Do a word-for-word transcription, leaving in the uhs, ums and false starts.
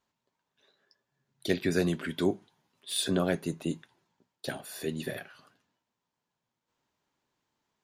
Quelques années plus tôt, ce n'aurait été qu'un fait divers.